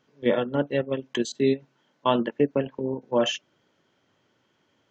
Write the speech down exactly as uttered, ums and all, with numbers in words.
We are not able to see all the people who watched.